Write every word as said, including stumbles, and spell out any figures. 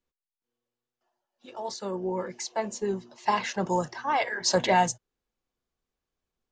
He also wore expensive, fashionable attire such as